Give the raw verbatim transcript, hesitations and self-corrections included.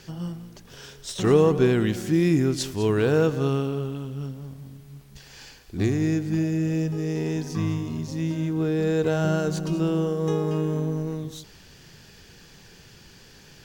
Strawberry fields forever. Living is easy with eyes closed.